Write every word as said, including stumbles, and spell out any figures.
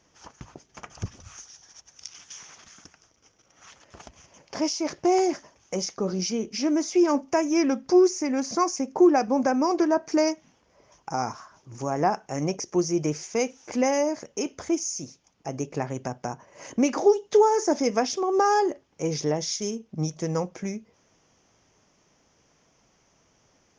Très cher père, ai-je corrigé, je me suis entaillé le pouce et le sang s'écoule abondamment de la plaie. Ah, voilà un exposé des faits clair et précis, a déclaré papa. Mais grouille-toi, ça fait vachement mal, ai-je lâché, n'y tenant plus.